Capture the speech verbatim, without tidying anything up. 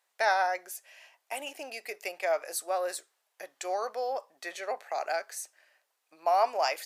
bags, anything you could think of, as well as adorable digital products, mom life